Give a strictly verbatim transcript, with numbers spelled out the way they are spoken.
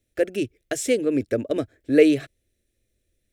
ꯀꯠꯒꯤ ꯑꯁꯦꯡꯕ ꯃꯤꯇꯝ ꯑꯃ ꯂꯩ